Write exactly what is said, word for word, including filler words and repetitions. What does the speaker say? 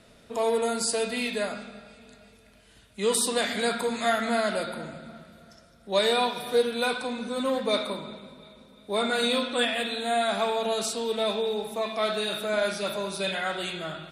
قولا سديدا يصلح لكم أعمالكم ويغفر لكم ذنوبكم ومن يطع الله ورسوله فقد فاز فوزا عظيما.